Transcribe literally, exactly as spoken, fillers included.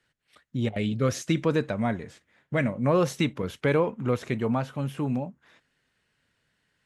Y hay dos tipos de tamales. Bueno, no dos tipos, pero los que yo más consumo